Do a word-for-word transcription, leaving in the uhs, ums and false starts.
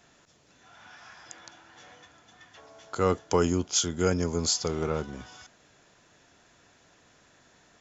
как поют цыгане в инстаграме